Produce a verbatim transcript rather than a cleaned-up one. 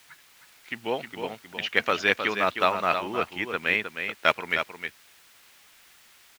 Que bom, que bom, que bom. A gente quer fazer aqui o Natal na rua aqui também, também. Tá prometendo.